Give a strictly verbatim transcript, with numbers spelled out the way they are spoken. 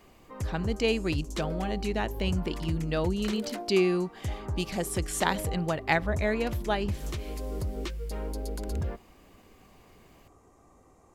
Come the day where you don't want to do that thing that you know you need to do, because success in whatever area of life